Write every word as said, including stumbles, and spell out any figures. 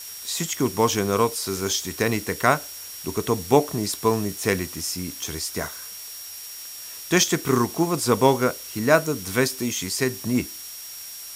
Всички от Божия народ са защитени така, докато Бог не изпълни целите си чрез тях. Те ще пророкуват за Бога хиляда двеста и шейсет дни.